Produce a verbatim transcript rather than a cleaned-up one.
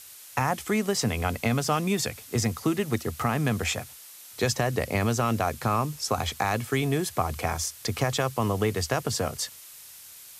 Ad-free listening on Amazon Music is included with your Prime membership. Just head to amazon.com slash ad-free news podcasts to catch up on the latest episodes.